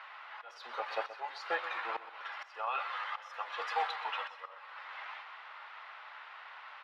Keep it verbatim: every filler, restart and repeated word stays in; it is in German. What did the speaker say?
Das zum Gravitationsfeld gehörende Potential, das Gravitationspotenzial.